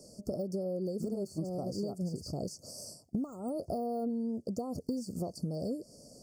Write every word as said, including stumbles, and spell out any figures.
De, de levenrechtsprijs. Uh, levenrechtsprijs. Ja, maar um, daar is wat mee.